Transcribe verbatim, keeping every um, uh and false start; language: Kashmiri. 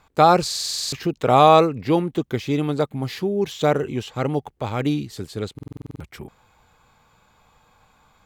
تارس چھُ ترال، جۆم تہٕ کٔشیٖر مَنٛز اَكھ مشہوٗر سَر یُس ہرمُکھ پہٲڑی سلسلس منٛز چھُ۔